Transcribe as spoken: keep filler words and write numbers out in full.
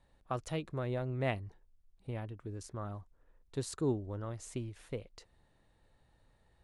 I'll take my young men," he added with a smile, "to school when I see fit."